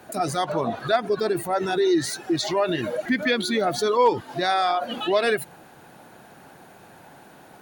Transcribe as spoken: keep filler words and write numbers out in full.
has happened. Dangote refinery is, is running. P P M C have said, oh, they are already